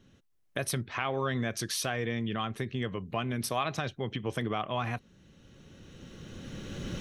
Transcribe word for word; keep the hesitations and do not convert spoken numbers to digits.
That's empowering. That's exciting. You know, I'm thinking of abundance. A lot of times when people think about, oh, I have